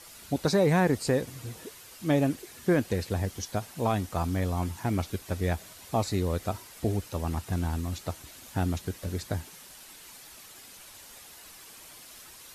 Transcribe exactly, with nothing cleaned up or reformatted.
Mutta se ei häiritse meidän hyönteislähetystä lainkaan. Meillä on hämmästyttäviä asioita puhuttavana tänään noista hämmästyttävistä